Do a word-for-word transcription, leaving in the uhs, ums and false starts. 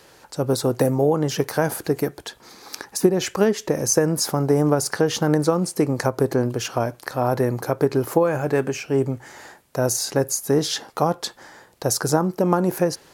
als ob es so dämonische Kräfte gibt. Es widerspricht der Essenz von dem, was Krishna in den sonstigen Kapiteln beschreibt. Gerade im Kapitel vorher hat er beschrieben, dass letztlich Gott das gesamte Manifest